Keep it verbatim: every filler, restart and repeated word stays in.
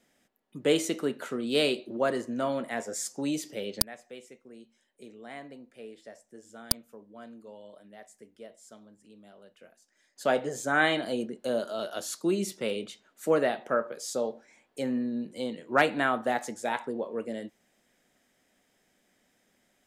basically create what is known as a squeeze page, and that's basically a landing page that's designed for one goal, and that's to get someone's email address. So I design a, a, a squeeze page for that purpose. So in, in right now, that's exactly what we're going to do.